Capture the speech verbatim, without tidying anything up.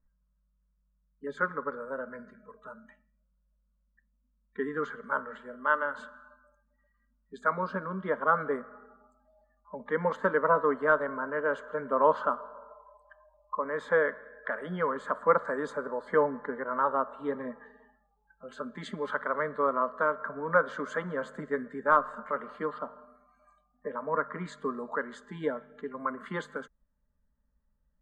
Y eso es lo verdaderamente importante. Queridos hermanos y hermanas, estamos en un día grande, aunque hemos celebrado ya de manera esplendorosa, con ese cariño, esa fuerza y esa devoción que Granada tiene al Santísimo Sacramento del altar como una de sus señas de identidad religiosa, el amor a Cristo en la Eucaristía, que lo manifiesta